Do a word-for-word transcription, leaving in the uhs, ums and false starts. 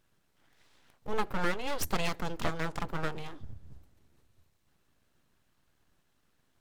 Una colònia estaria contra una altra colònia.